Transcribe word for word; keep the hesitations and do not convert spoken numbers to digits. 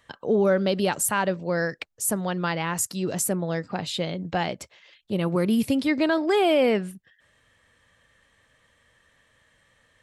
or maybe outside of work, someone might ask you a similar question, but, you know, where do you think you're going to live?